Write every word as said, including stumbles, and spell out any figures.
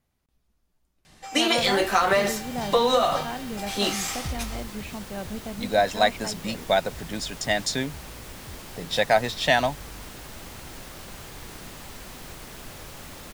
Leave it in the comments below. Peace. You guys like this beat by the producer Tantu? Then check out his channel.